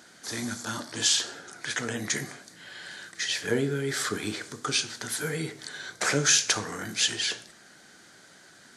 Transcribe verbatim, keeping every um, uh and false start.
thing about this little engine, which is very, very free because of the very close tolerances